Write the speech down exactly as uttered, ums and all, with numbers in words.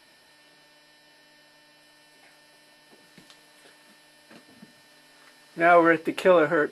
Now we're at the kilohertz.